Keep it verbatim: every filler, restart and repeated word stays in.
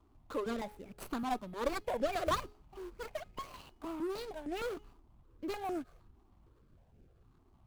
木枯らしや貴様らとなり合って覚えはない。ごめんごめん。でも